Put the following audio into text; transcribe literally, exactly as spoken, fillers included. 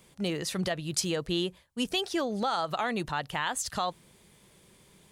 News from W T O P. We think you'll love our new podcast called